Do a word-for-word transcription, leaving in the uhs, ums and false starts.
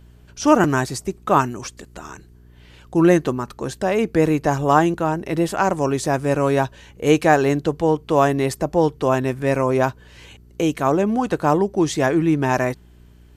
Suoranaisesti kannustetaan. Kun lentomatkoista ei peritä lainkaan edes arvonlisäveroja eikä lentopolttoaineesta polttoaineveroja, eikä ole muitakaan lukuisia ylimääräisiä